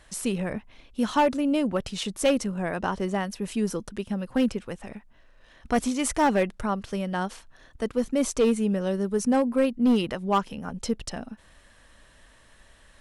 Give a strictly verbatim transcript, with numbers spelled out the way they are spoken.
see her, he hardly knew what he should say to her about his aunt's refusal to become acquainted with her. But he discovered, promptly enough, that with Miss Daisy Miller there was no great need of walking on tiptoe.